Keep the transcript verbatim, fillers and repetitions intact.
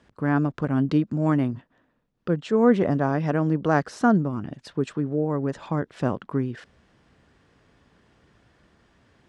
Grandma put on deep mourning, but Georgia and I had only black sunbonnets, which we wore with heartfelt grief.